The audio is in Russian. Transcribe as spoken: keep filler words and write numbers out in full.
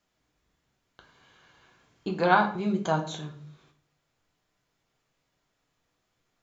игра в имитацию